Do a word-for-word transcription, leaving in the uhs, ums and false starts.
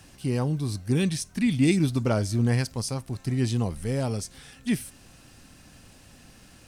que é um dos grandes trilheiros do Brasil, né? Responsável por trilhas de novelas, de